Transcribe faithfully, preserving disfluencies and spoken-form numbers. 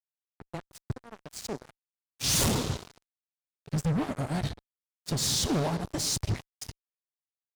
Because the word is a sword of the Spirit.